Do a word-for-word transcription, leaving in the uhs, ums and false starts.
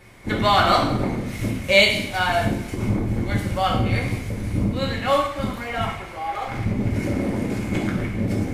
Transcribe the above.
The bottle is, uh, where's the bottle here? Well, the nose comes right off the